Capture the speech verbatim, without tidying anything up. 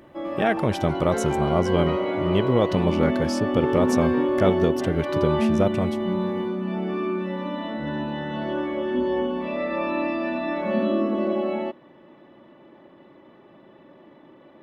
Jakąś tam pracę znalazłem. Nie była to może jakaś super praca. Każdy od czegoś tutaj musi zacząć.